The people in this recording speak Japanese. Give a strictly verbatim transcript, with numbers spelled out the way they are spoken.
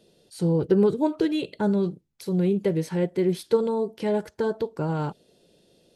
そう、でも本当にあの、そのインタビューされてる人のキャラクターとか